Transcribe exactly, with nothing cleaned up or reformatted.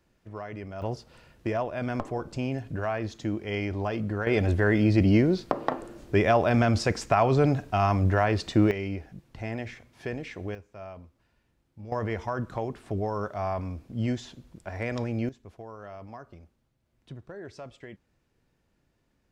variety of metals. The L M M fourteen dries to a light gray and is very easy to use. The L M M six thousand um, dries to a tannish finish with um, more of a hard coat for um, use, handling use before uh, marking. To prepare your substrate,